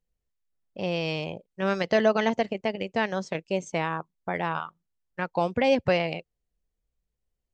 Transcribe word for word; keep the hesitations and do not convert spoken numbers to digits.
Eh, no me meto luego con las tarjetas de crédito a no ser que sea para una compra y después